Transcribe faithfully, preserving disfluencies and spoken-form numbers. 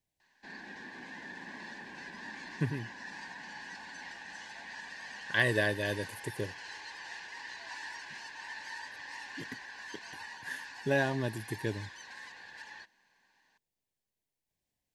عادي عادي عادي هتفتكره. لا يا عم هتفتكره.